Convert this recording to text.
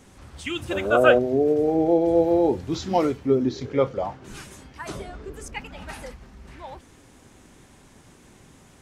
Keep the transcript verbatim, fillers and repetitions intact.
気をつけてください。Oh, doucement le, le, le cyclope là.